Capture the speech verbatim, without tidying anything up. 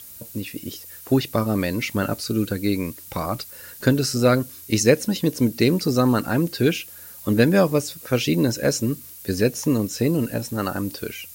nicht wie ich. Furchtbarer Mensch, mein absoluter Gegenpart. Könntest du sagen, ich setze mich jetzt mit dem zusammen an einem Tisch und wenn wir auch was Verschiedenes essen, wir setzen uns hin und essen an einem Tisch.